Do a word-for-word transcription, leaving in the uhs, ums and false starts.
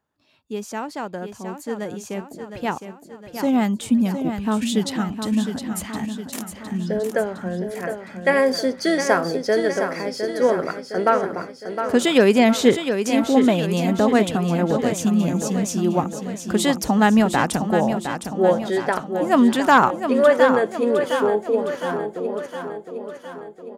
也小小的投资了一些股票，虽然去年股票市场真的很惨，真的很惨，但是至少你真的都开始做了嘛，很棒很棒很棒。可是有一件事，几乎每年都会成为我的新年新希望，可是从来没有达成过。我知道，你怎么知道？因为真的听你说过很多次。